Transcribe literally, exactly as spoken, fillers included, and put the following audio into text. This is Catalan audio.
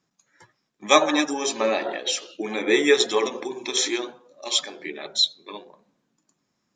Va guanyar dues medalles, una d'elles d'or en puntuació, als Campionats del món.